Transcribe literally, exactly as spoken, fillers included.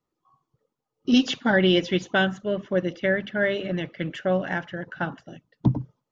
Each party is responsible for the territory in their control after a conflict.